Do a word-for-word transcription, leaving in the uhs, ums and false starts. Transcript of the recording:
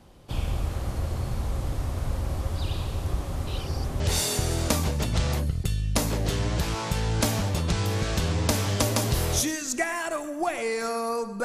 She's got a way of